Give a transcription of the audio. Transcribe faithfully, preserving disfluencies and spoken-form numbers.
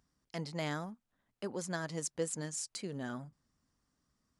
And now, it was not his business to know.